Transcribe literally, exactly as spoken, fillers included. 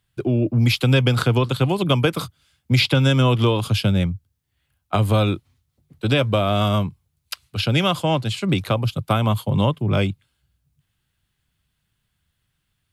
הוא, הוא משתנה בין חברות לחברות, הוא גם בטח משתנה מאוד לאורך השנים. אבל, אתה יודע, בשנים האחרונות, אני חושב שבעיקר בשנתיים האחרונות, אולי